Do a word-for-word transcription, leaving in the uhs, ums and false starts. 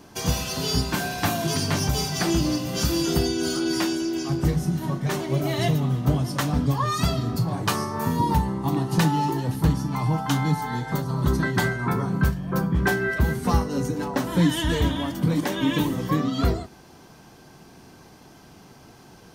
Stay in one place, we doing a video.